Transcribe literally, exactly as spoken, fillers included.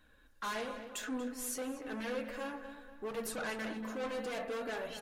I, To Sing America wurde zu einer Ikone der Bürgerrechte.